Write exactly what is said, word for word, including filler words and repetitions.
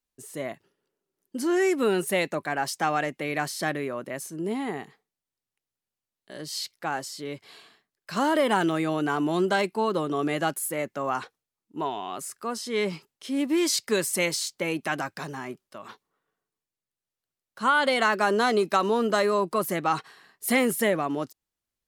せ、ずいぶん生徒から慕われていらっしゃるようですね。しかし、彼らのような問題行動の目立つ生徒は、もう少し厳しく接していただかないと。彼らが何か問題を起こせば、先生はも